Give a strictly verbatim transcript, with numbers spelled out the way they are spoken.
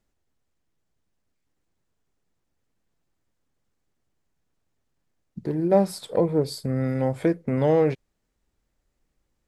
The Last of Us. En fait, non.